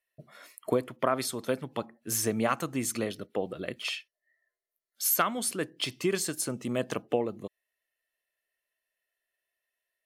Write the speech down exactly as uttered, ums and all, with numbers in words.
което прави съответно пък Земята да изглежда по-далеч, само след четирийсет сантиметра полет в